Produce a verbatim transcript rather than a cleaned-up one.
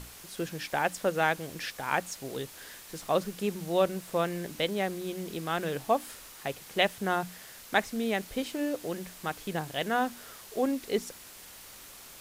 zwischen Staatsversagen und Staatswohl. Es ist rausgegeben worden von Benjamin Emanuel Hoff, Heike Kleffner, Maximilian Pichel und Martina Renner und ist